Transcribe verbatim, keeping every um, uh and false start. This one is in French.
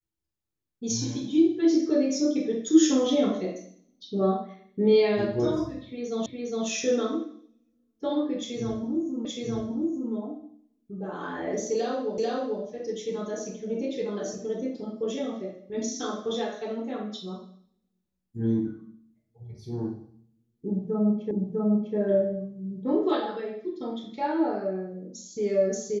Il suffit d'une petite connexion qui peut tout changer, en fait, tu vois? Mais heu, Ouais, tant que tu es en tu es en chemin, tant que tu es en mmh, mouvem tu es en mouvement, bah, c'est là où là où, en fait, tu es dans ta sécurité, tu es dans la sécurité de ton projet, en fait, même si c'est un projet à très long terme, tu vois? oui, effectivement. Donc donc, heu, donc voilà, bah, écoute, en tout cas, heu, c'est, heu, c'est